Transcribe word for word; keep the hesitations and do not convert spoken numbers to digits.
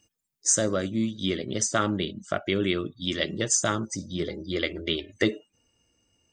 世衛於二零一三年發表了二零一三至二零二零年的